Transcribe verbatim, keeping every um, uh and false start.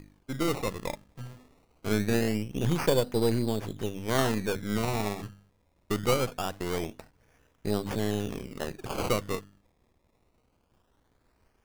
He did set it up. And then he set up the way he wants it to run, but now it does operate. You know what I'm saying? Like, it's got the